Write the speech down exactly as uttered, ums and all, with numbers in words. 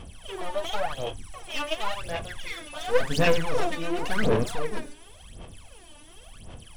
Is that